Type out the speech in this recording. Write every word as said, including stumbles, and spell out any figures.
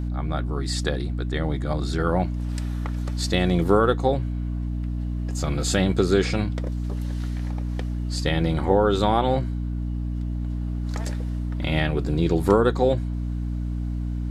I'm not very steady, but there we go, zero. Standing vertical, it's on the same position. Standing horizontal, and with the needle vertical,